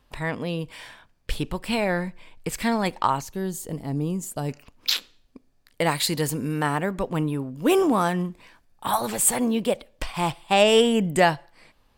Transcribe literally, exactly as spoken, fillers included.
Apparently, people care. It's kind of like Oscars and Emmys. Like, it actually doesn't matter. But when you win one, all of a sudden you get paid.